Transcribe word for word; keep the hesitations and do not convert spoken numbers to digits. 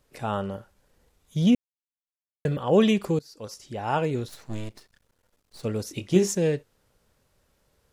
Cana. Idem aulicus ostiarius fuit, solus egisse